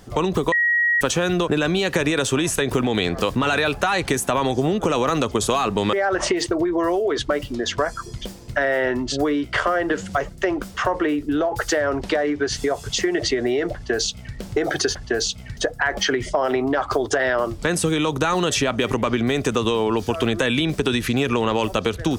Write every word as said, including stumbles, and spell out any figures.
qualunque cosa facendo nella mia carriera solista in quel momento, ma la realtà è che stavamo comunque lavorando a questo album. The reality is that we were always making this record. And we kind of, I think, probably lockdown gave us the opportunity and the impetus, impetus to actually finally knuckle down. Penso che il lockdown ci abbia probabilmente dato l'opportunità e l'impeto di finirlo una volta per tutte.